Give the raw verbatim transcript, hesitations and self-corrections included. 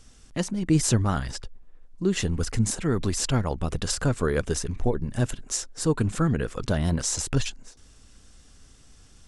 As may be surmised, Lucian was considerably startled by the discovery of this important evidence, so confirmative of Diana's suspicions.